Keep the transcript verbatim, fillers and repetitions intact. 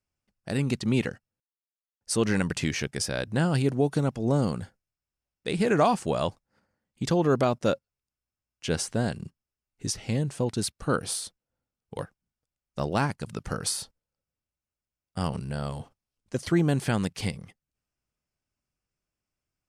I didn't get to meet her. Soldier number two shook his head. No, he had woken up alone. They hit it off well. He told her about the... Just then, his hand felt his purse, or the lack of the purse. Oh no. The three men found the king.